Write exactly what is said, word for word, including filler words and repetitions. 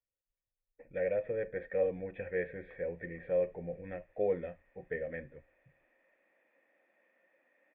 La grasa de pescado muchas veces se ha utilizado como una cola o pegamento.